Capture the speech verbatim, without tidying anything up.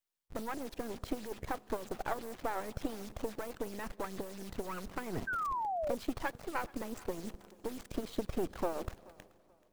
When one has drunk two good cupfuls of elderflower tea, 'tis likely enough one goes into warm climate. And she tucked him up nicely, lest he should take cold.